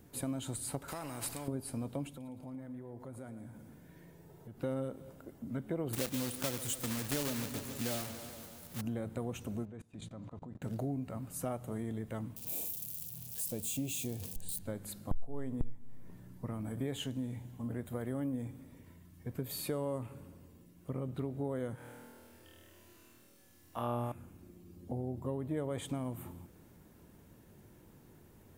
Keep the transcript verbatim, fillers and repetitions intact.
Вся наша садхана основывается на том, что мы выполняем его указания. Это, на первый взгляд, может кажется, что мы делаем это для, для того, чтобы достичь там какой-то гун, там, саттвы, или там стать чище, стать спокойнее, уравновешеннее, умиротвореннее. Это все про другое. А у Гаудия Вайшнавов